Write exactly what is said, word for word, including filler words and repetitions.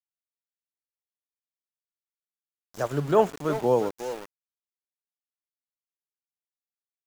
Я влюблен в твой голос.